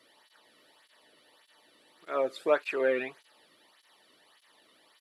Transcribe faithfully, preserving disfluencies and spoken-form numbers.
Well, it's fluctuating.